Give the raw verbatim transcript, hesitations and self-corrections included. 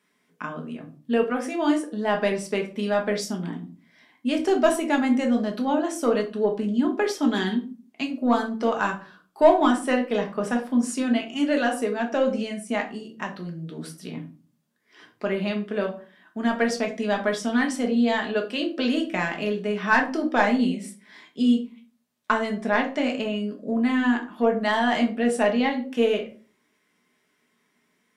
audio. Lo próximo es la perspectiva personal. Y esto es básicamente donde tú hablas sobre tu opinión personal en cuanto a cómo hacer que las cosas funcionen en relación a tu audiencia y a tu industria. Por ejemplo, una perspectiva personal sería lo que implica el dejar tu país y adentrarte en una jornada empresarial que